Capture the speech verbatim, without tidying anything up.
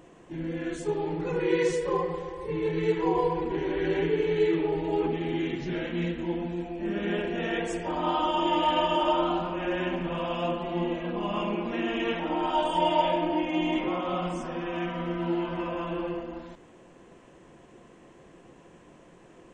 Jesum Christum, Filium Dei unigenitum, et ex Patrem natum ante omnia secula.